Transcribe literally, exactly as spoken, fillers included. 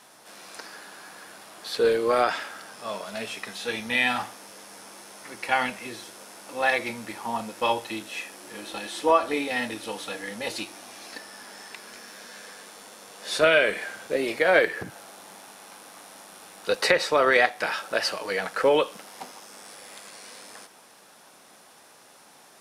So, uh, oh, and as you can see now, the current is lagging behind the voltage ever so slightly, and it's also very messy. So, there you go. The Tesla reactor, that's what we're going to call it.